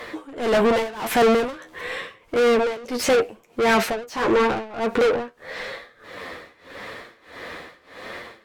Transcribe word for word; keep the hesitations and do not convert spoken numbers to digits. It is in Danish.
Eller hun er i hvert fald med mig. Øh, med alle de ting, jeg foretager mig og oplever.